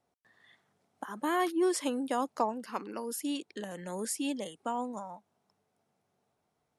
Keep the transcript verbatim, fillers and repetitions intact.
爸爸邀請咗鋼琴老師梁老師嚟幫我